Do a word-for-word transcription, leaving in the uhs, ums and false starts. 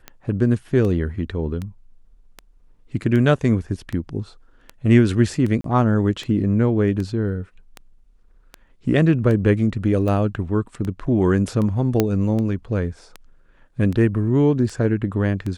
had been a failure, he told him. He could do nothing with his pupils, and he was receiving honor which he in no way deserved. He ended by begging to be allowed to work for the poor in some humble and lonely place, and de Bérulle decided to grant his